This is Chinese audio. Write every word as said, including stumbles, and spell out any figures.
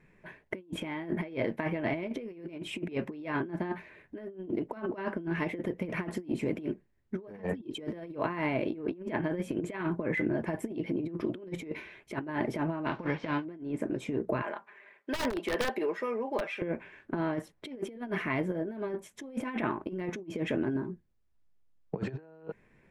跟以前他也发现了，哎，这个有点区别不一样。那他那刮不刮可能还是得他自己决定。如果他自己觉得有碍有影响他的形象或者什么的，他自己肯定就主动的去想办想办法，或者想问你怎么去刮了。那你觉得比如说如果是呃这个阶段的孩子，那么作为家长应该注意些什么呢？我觉得